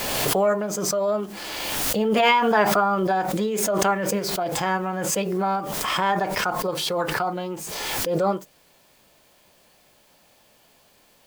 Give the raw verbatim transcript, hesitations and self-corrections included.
performance and so on. In the end, I found that these alternatives by Tamron and Sigma had a couple of shortcomings. They don't